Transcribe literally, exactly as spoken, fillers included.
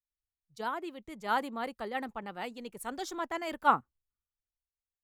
ஜாதி விட்டு ஜாதி மாறி கல்யாணம் பண்ணவன் இன்னைக்கு சந்தோஷமா தானே இருக்கான்?